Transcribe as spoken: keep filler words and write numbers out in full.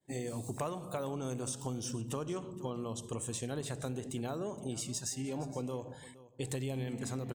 eh, ocupado cada uno de los consultorios con los profesionales? ¿Ya están destinados? Y si es así, digamos, ¿cuándo estarían empezando a